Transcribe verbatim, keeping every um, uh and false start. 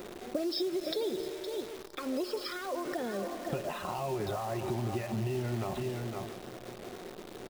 when she's asleep. And this is how it will go. But how is I going to get near enough? Near enough?